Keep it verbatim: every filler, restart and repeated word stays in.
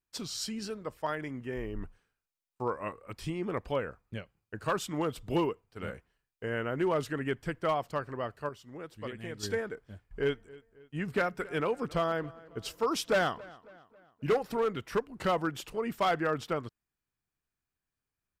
it's a season-defining game for a, a team and a player. Yeah. And Carson Wentz blew it today. Yeah. And I knew I was going to get ticked off talking about Carson Wentz, but I can't angry. stand it. Yeah. it, it, it you've got to, in overtime, it's first down. You don't throw into triple coverage, twenty-five yards down the